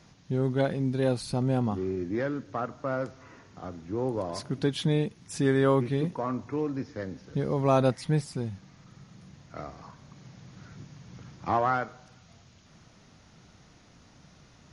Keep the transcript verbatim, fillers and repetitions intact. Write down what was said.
Yoga Indriya Samyama. Skutečný cíl jógy je ovládat smysly. Our